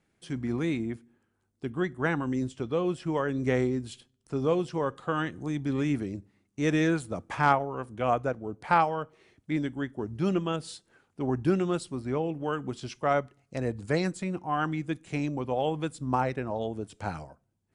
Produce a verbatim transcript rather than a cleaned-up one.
who believe, the Greek grammar means to those who are engaged, to those who are currently believing. It is the power of God. That word power being the Greek word dunamis. The word dunamis was the old word which described an advancing army that came with all of its might and all of its power.